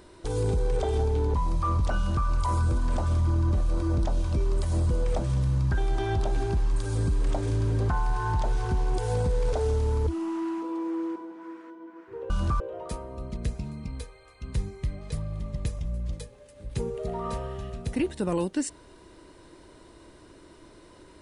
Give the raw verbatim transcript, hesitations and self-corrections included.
Kriptovalūtas